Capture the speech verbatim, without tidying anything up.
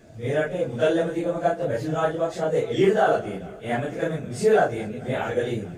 මේ රටේ මුදල් ඇමතිකම ගත්ත බැසිල් රාජපක්ෂ අද එළියට දාලා තියෙනවා. ඒ ඇමතිකමෙන් විසිරලා තියෙන්නේ මේ අරගලේ.